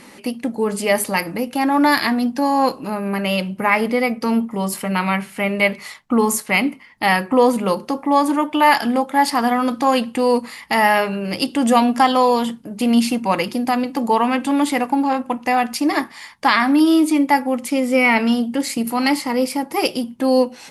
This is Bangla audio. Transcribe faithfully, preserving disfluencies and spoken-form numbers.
দেখতে একটু গর্জিয়াস লাগবে, কেননা আমি তো উম, মানে ব্রাইডের একদম ক্লোজ ফ্রেন্ড, আমার ফ্রেন্ডের ক্লোজ ফ্রেন্ড, ক্লোজ লোক। তো ক্লোজ লোকরা লোকরা সাধারণত একটু আম, একটু জমকালো জিনিসই পরে, কিন্তু আমি তো গরমের জন্য সেরকম ভাবে পরতে পারছি না। তো আমি চিন্তা করছি যে আমি একটু শিফনের শাড়ির সাথে একটু